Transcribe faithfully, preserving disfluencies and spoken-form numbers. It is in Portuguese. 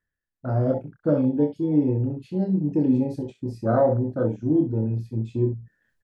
Na época ainda que não tinha inteligência artificial, muita ajuda nesse sentido.